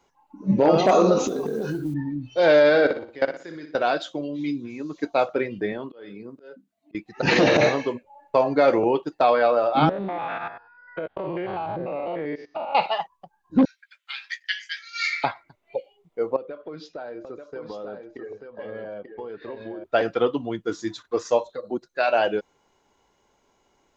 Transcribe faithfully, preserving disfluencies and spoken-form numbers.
Vamos falar. É, eu quero que você me trate como um menino que está aprendendo ainda e que está falando só um garoto e tal. E ela. Ah, eu vou até postar essa até semana. Postar essa semana é, pô, entrou é, muito. Tá entrando muito assim, tipo, o pessoal fica muito caralho.